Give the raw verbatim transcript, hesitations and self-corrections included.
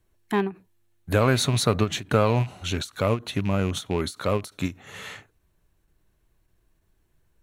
Áno. Ďalej som sa dočítal, že skauti majú svoj skautský